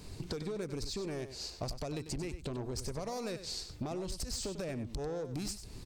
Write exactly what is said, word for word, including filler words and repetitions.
Ulteriore pressione a Spalletti mettono queste parole, ma allo stesso tempo, visto